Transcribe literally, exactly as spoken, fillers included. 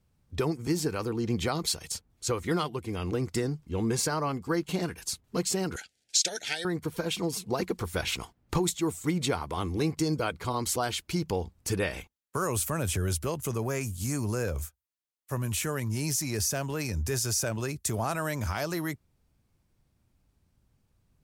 don't visit other leading job sites. So if you're not looking on LinkedIn, you'll miss out on great candidates like Sandra. Start hiring professionals like a professional. Post your free job on linkedin dot com slash people today. Burrow's furniture is built for the way you live. From ensuring easy assembly and disassembly to honoring highly re-